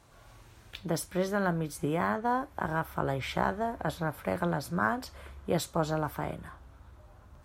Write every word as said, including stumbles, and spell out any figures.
Després de la migdiada, agafa l'aixada, es refrega les mans i es posa a la faena.